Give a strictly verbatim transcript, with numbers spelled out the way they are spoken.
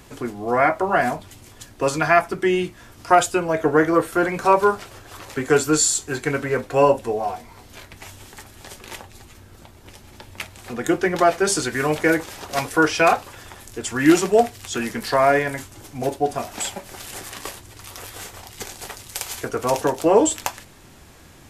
Simply wrap around. Doesn't have to be pressed in like a regular fitting cover, because this is going to be above the line. And the good thing about this is if you don't get it on the first shot, it's reusable, so you can try it multiple times. Get the Velcro closed.